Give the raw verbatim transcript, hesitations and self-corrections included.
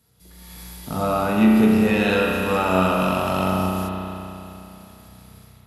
Uh, you could have uh,